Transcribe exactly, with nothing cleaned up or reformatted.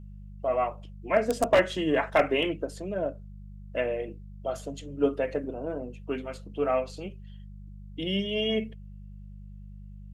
falar mais dessa parte acadêmica, assim, né? É, bastante biblioteca grande, coisa mais cultural, assim. E